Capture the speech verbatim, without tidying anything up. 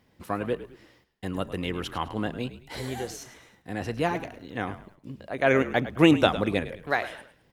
in front of it and let the neighbors compliment me. And you just... And I said, yeah, I got, you know, I got a, a green thumb. What are you going to do? Right.